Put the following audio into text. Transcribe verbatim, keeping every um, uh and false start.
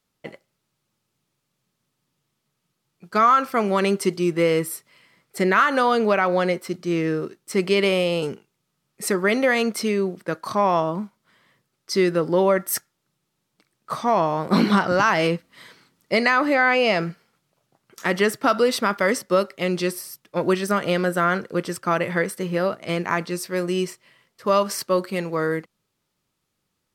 gone from wanting to do this to not knowing what I wanted to do, to getting, surrendering to the call, to the Lord's call on my life. And now here I am. I just published my first book, and just, which is on Amazon, which is called It Hurts to Heal. And I just released twelve spoken word